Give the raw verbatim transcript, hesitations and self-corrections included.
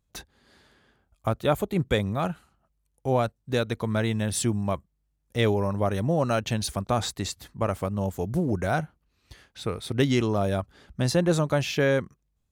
att jag har fått in pengar och att det att det kommer in en summa euron varje månad känns fantastiskt bara för att någon får bo där. Så, så det gillar jag. Men sen det som kanske